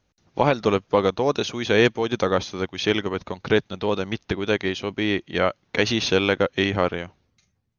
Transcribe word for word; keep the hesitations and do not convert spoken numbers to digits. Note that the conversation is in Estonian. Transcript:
Vahel tuleb aga toode suisa e-poodi tagastada, kui selgub, et konkreetne toode mitte kuidagi ei sobi ja käsi sellega ei harju.